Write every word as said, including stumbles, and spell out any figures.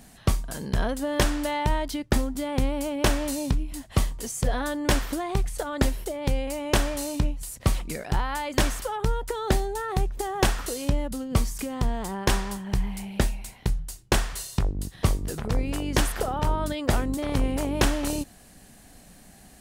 Another magical day, the sun reflects on your face. Your eyes, they sparkle like the clear blue sky. The breeze is calling our name.